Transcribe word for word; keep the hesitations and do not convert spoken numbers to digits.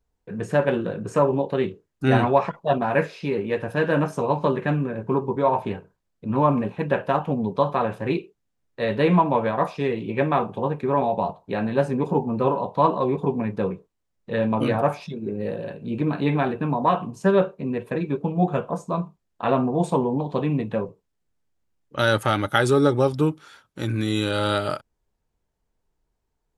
بسبب ال... بسبب النقطه دي. يعني امم. هو حتى ما عرفش يتفادى نفس الغلطه اللي كان كلوب بيقع فيها، ان هو من الحده بتاعته ومن الضغط على الفريق آه، دايما ما بيعرفش يجمع البطولات الكبيره مع بعض. يعني لازم يخرج من دوري الابطال او يخرج من الدوري، آه، ما امم. بيعرفش ي- يجمع يجمع الاثنين مع بعض بسبب ان الفريق بيكون مجهد اصلا على ما بوصل للنقطه دي من الدوري. ايوه فاهمك. عايز اقول لك برضو اني